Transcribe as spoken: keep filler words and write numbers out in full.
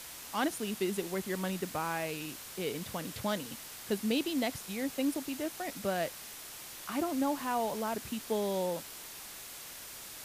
honestly, is it worth your money to buy it in twenty twenty? Because maybe next year things will be different, but I don't know how a lot of people